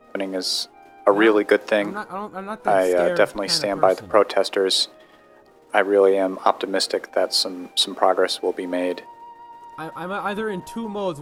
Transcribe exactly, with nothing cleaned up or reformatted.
happening is a really good thing. I'm not, I don't, I'm not that I uh, definitely stand by the protesters. I really am optimistic that some, some progress will be made. I, I'm either in two modes.